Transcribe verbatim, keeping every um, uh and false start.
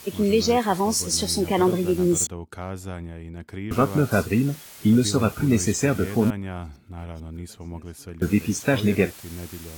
et qu'une légère avance sur son calendrier d'initiation. vingt-neuf avril, il ne sera plus nécessaire de fournir le dépistage négatif.